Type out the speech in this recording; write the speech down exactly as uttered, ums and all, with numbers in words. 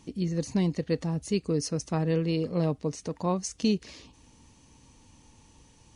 izvrsnoj interpretaciji koju su ostvarili Leopold Stokowski